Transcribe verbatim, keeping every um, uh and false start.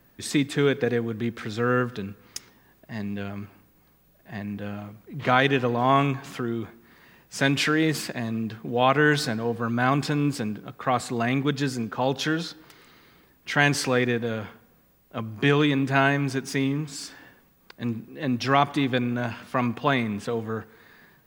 see to it that it would be preserved and and um, and uh, guided along through centuries and waters and over mountains and across languages and cultures, translated a, a billion times, it seems, and, and dropped even uh, from planes over